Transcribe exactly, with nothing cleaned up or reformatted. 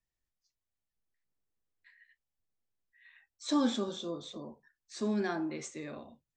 そうそうそうそう。そうなんですよ。